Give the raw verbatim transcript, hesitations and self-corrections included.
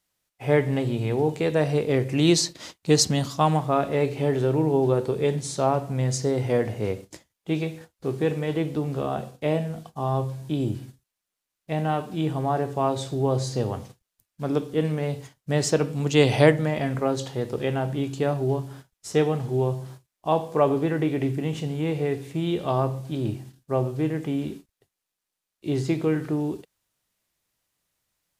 Head नहीं है। वो कहता है एटलीस्ट कि इसमें खामखा एक हेड ज़रूर होगा, तो एन सात में से हेड है। ठीक है, तो फिर मैं लिख दूंगा N of E. N of ई हमारे पास हुआ सेवन, मतलब एन में मैं सिर्फ मुझे हेड में इंटरेस्ट है, तो एन ऑफ ई क्या हुआ, सेवन हुआ। अब प्रोबेबिलिटी की डिफिनीशन ये है, फी of E probability is equal to